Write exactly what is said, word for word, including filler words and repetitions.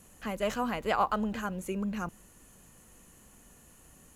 หายใจเข้าหายใจออกอ่ะมึงทำซิมึงทำ